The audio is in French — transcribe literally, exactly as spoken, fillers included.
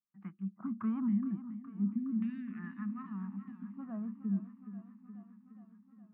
Attaquer, couper même, donc lui, heu, avoir, heu, quelque chose avec ses mots.